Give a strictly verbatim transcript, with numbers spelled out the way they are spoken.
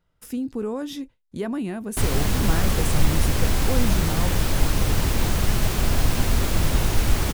Fim por hoje e amanhã você ouve mais dessa música original